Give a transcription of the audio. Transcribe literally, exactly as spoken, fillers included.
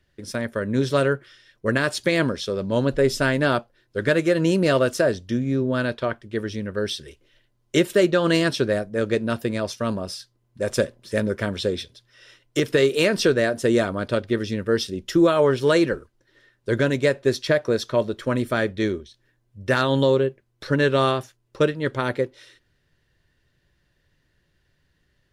They can sign up for our newsletter. We're not spammers, so the moment they sign up, they're going to get an email that says, do you want to talk to Givers University? If they don't answer that, they'll get nothing else from us. That's it. It's the end of the conversations. If they answer that and say, yeah, I want to talk to Givers University, two hours later, they're going to get this checklist called the twenty-five do's. Download it, print it off, put it in your pocket.